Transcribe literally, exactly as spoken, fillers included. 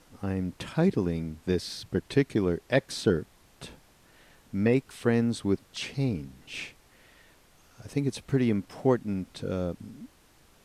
I'm titling this particular excerpt, Make Friends with Change. I think it's a pretty important uh,